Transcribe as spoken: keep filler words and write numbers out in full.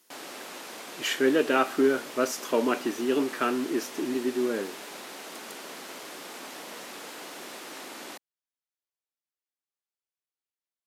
Die Schwelle dafür, was traumatisieren kann, ist individuell.